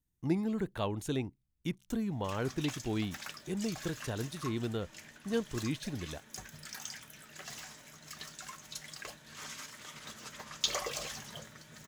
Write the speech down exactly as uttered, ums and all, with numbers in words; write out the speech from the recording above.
നിങ്ങളുടെ കൗൺസിലിംഗ് ഇത്രയും ആഴത്തിലേക്ക് പോയി എന്നെ ഇത്ര ചലഞ്ച് ചെയ്യുമെന്ന് ഞാൻ പ്രതീക്ഷിച്ചിരുന്നില്ല!